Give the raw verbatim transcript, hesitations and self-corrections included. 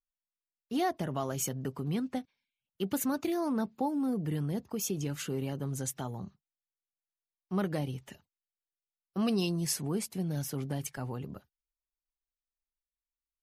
Я оторвалась от документа и посмотрела на полную брюнетку, сидевшую рядом за столом. «Маргарита, мне не свойственно осуждать кого-либо.